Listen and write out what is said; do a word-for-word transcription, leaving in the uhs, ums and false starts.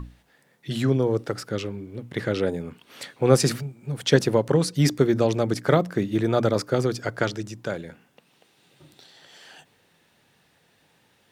юного, так скажем, ну, прихожанина. У нас есть ну, в чате вопрос: исповедь должна быть краткой или надо рассказывать о каждой детали?